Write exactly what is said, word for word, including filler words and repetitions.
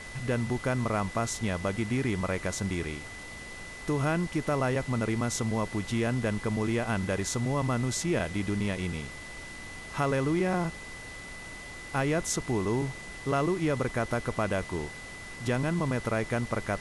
dan bukan merampasnya bagi diri mereka sendiri. Tuhan, kita layak menerima semua pujian dan kemuliaan dari semua manusia di dunia ini. Haleluya. Ayat sepuluh, lalu ia berkata kepadaku, jangan memeteraikan perkataan